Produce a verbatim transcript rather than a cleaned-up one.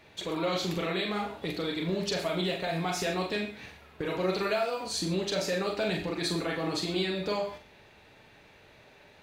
Por un lado es un problema, esto de que muchas familias cada vez más se anoten, pero por otro lado, si muchas se anotan es porque es un reconocimiento